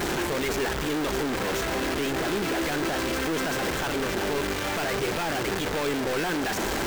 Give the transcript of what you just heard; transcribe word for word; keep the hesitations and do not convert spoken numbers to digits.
corazones latiendo juntos, treinta mil gargantas dispuestas a dejarnos la voz para llevar al equipo en volandas.